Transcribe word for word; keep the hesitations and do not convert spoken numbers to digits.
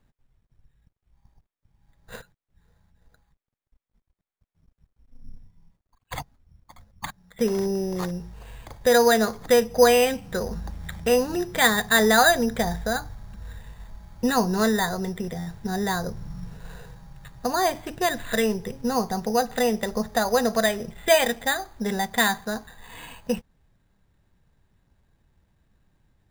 Sí, pero bueno, te cuento. En mi casa, al lado de mi casa, no, no al lado, mentira, no al lado. Vamos a decir que al frente, no, tampoco al frente, al costado, bueno, por ahí, cerca de la casa,